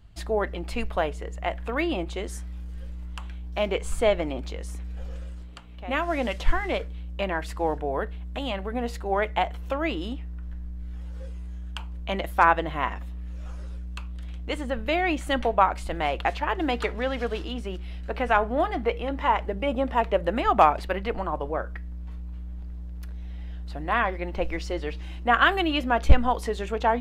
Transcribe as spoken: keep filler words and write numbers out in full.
scored in two places, at three inches and at seven inches. Okay. Now we're going to turn it in our scoreboard, and we're going to score it at three and at five and a half. This is a very simple box to make. I tried to make it really, really easy because I wanted the impact, the big impact of the mailbox, but I didn't want all the work. So now you're going to take your scissors. Now I'm going to use my Tim Holtz scissors, which I